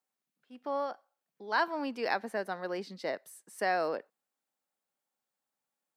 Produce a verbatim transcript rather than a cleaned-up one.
People love when we do episodes on relationships. So